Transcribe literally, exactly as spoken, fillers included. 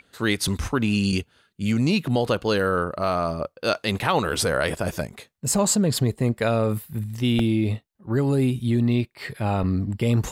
create some pretty unique multiplayer uh, uh, encounters there, I, I think. This also makes me think of the really unique um, gameplay